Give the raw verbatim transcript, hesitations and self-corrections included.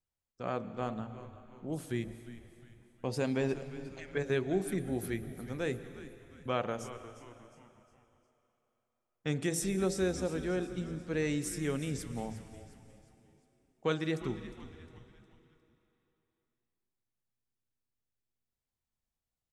Da- Dana. Goofy. O sea, en vez de, en vez de Goofy, Goofy. ¿Entendéis? Barras. ¿En qué siglo se desarrolló el impresionismo? ¿Cuál dirías tú?